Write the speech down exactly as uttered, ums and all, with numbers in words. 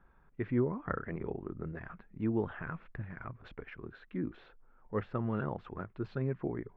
If you are any older than that, you will have to have a special excuse, or someone else will have to sing it for you.